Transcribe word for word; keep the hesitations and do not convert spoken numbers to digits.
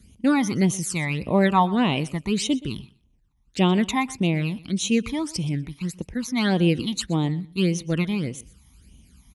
nor is it necessary or at all wise that they should be. John attracts Mary, and she appeals to him because the personality of each one is what it is.